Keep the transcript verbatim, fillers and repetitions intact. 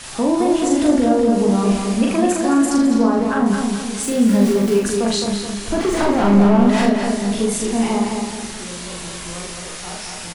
Holding his little girl in the warm, Nicholas glanced at his wife Anna, seeing her lovely expression, put his other arm around her and kissed her hair.